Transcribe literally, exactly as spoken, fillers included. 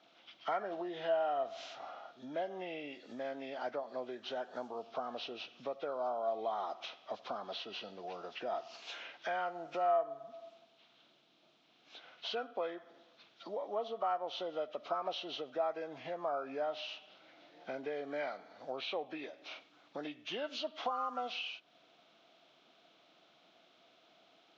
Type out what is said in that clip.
I mean, we have many, many, I don't know the exact number of promises, but there are a lot of promises in the Word of God. And um, simply, what does the Bible say? That the promises of God in Him are yes and amen, or so be it. When He gives a promise,